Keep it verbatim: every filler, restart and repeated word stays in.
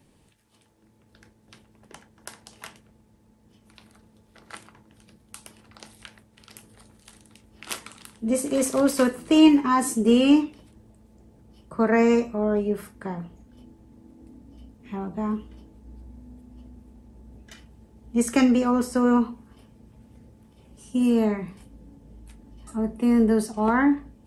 This is also thin as the Kore or Yufka. Okay. This can be also here. How thin those are.